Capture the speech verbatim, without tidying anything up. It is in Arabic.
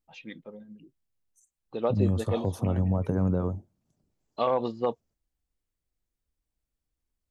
عشان يقدروا يعملوا. دلوقتي ايوه الذكاء صح، وفر الاصطناعي عليهم وقت بيعمل. جامد اوي. اه بالظبط.